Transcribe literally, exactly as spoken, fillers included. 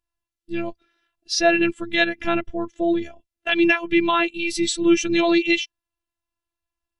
you know, set it and forget it kind of portfolio. I mean, that would be my easy solution. The only issue